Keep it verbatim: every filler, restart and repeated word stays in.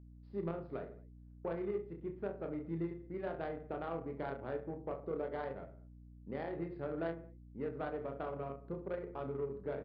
सिमन्सलाई पहिले चिकित्सा समितिले पीडादायी तनाव विकार भएको पत्तो लगाएर न्यायाधीशहरूलाई यसबारे बताउन थुप्रै अनुरोध गरे।